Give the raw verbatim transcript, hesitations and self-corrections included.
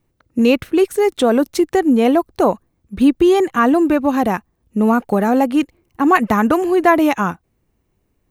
Netflix ᱨᱮ ᱪᱚᱞᱚᱛ ᱪᱤᱛᱟᱹᱨ ᱧᱮᱞ ᱚᱠᱛᱚ ᱵᱷᱤ ᱯᱤ ᱮᱱ ᱟᱞᱚᱢ ᱵᱮᱵᱚᱦᱟᱨᱟ ᱾ ᱱᱚᱶᱟ ᱠᱚᱨᱟᱣ ᱞᱟᱹᱜᱤᱫ ᱟᱢᱟᱜ ᱰᱟᱸᱰᱚᱢ ᱦᱩᱭ ᱫᱟᱲᱮᱭᱟᱜᱼᱟ ᱾